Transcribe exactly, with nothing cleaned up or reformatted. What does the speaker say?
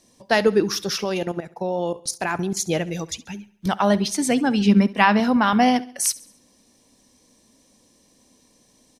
Od té doby už to šlo jenom jako správným směrem v jeho případě. No ale víš, co je zajímavý, že my právě ho máme